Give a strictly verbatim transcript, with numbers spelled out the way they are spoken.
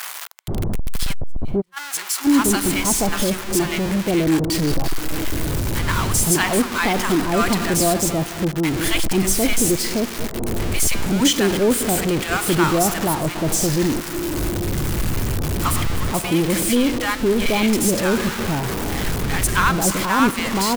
Haben sich zum Passafest nach Jerusalem gepilgert. Eine Auszeit vom Alltag bedeutet das für sie. Ein prächtiges Fest, ein bisschen großstadt für die Dörfler aus der Provinz. Auf dem Rückweg fehlt dann ihr ältester. Und als abends klar